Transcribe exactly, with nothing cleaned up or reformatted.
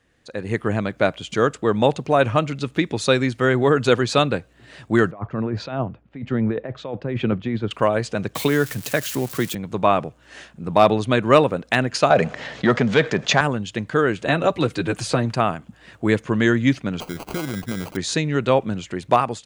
at Hickory Hammock Baptist Church, where multiplied hundreds of people say these very words every Sunday. We are doctrinally sound, featuring the exaltation of Jesus Christ and the clear contextual preaching of the Bible. And the Bible is made relevant and exciting. You're convicted, challenged, encouraged, and uplifted at the same time. We have premier youth ministries, children's ministries, senior adult ministries, Bible